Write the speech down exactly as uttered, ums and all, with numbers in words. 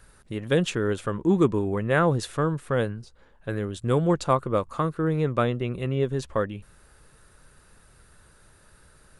The adventurers from Oogaboo were now his firm friends, and there was no more talk about conquering and binding any of his party.